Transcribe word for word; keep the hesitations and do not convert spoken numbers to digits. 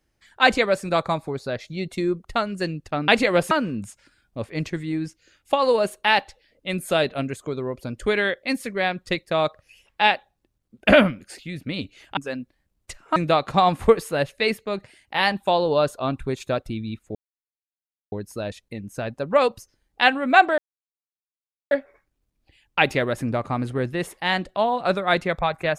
ITRWrestling.com forward slash YouTube. Tons and tons. I T R Wrestling. Tons of interviews. Follow us at Inside underscore the ropes on Twitter, Instagram, TikTok, at, excuse me, and tons.com forward slash Facebook, and follow us on twitch.tv forward slash Inside the Ropes. And remember, I T R Wrestling dot com is where this and all other I T R podcasts